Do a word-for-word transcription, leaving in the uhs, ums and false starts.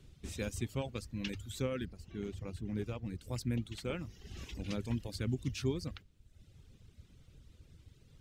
C'est assez fort parce qu'on est tout seul et parce que sur la seconde étape, on est trois semaines tout seul. Donc on a le temps de penser à beaucoup de choses.